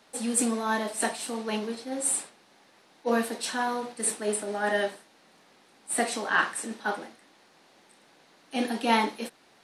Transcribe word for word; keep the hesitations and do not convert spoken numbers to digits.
using a lot of sexual languages, or if a child displays a lot of sexual acts in public. And again, if